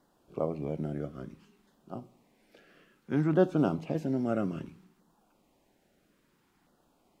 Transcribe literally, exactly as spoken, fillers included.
Klaus Werner Iohannis. Da? În județul Neamț, hai să numărăm anii.